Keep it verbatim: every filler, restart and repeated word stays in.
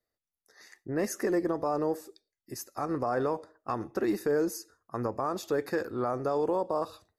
Nächstgelegener Bahnhof ist Annweiler am Trifels an der Bahnstrecke Landau–Rohrbach.